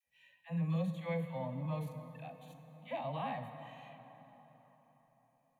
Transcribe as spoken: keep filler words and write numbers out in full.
and the most joyful and the most, uh, just, yeah, alive.